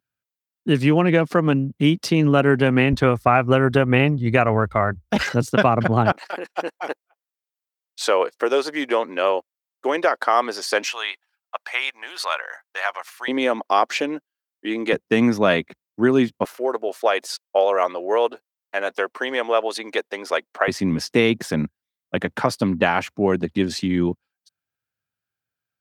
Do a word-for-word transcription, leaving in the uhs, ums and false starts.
if you want to go from an eighteen letter domain to a five letter domain, you got to work hard. That's the bottom line. So for those of you who don't know, going dot com is essentially a paid newsletter. They have a freemium option where you can get things like really affordable flights all around the world. And at their premium levels, you can get things like pricing mistakes and like a custom dashboard that gives you